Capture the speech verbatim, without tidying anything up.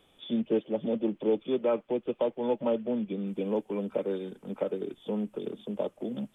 simțesc la modul propriu, dar pot să fac un loc mai bun din, din locul în care, în care sunt, sunt acum.